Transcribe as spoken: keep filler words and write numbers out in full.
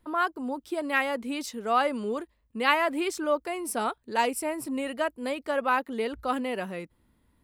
महाकमाक मुख्य न्यायाधीश रॉय मूर न्यायाधीशलोकनिसँ लाइसेंस निर्गत नहि करबाक लेल कहने रहथि।